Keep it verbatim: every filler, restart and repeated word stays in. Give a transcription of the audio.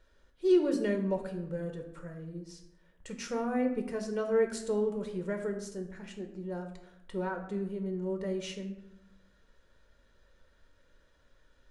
He was no mockingbird of praise, to try, because another extolled what he reverenced and passionately loved, to outdo him in laudation.